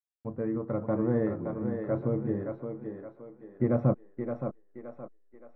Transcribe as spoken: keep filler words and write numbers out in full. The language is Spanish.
como te digo, tratar de, en caso de que quieras saber, quieras saber, quieras saber,